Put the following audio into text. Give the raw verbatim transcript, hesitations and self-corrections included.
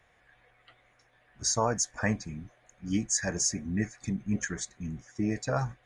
Besides painting, Yeats had a significant interest in theatre